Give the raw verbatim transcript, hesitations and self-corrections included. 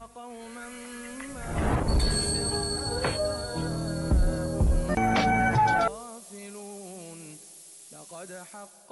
قوما